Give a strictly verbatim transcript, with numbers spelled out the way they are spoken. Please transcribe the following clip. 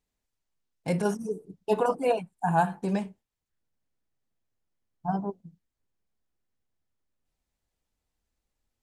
Entonces, yo creo que, ajá, dime. Ah,